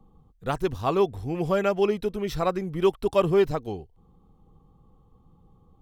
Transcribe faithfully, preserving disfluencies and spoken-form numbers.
রাতে ভালো ঘুম হয় না বলেই তো তুমি সারাদিন বিরক্তকর হয়ে থাকো।